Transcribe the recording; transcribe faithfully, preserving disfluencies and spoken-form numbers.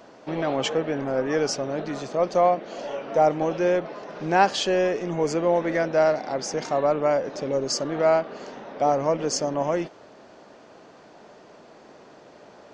این نمایشگاه بین‌المللی رسانه‌های دیجیتال تا در مورد نقش این حوزه به ما بگن در عرصه خبر و اطلاع رسانی و به هر حال رسانه‌های